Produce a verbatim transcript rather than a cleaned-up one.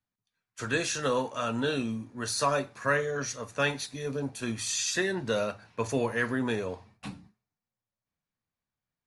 Traditional Ainu recite prayers of thanksgiving to Shinda before every meal.